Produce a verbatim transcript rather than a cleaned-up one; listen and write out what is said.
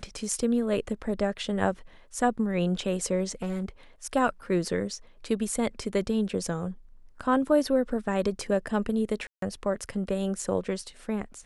to stimulate the production of submarine chasers and scout cruisers to be sent to the danger zone. Convoys were provided to accompany the transports conveying soldiers to France.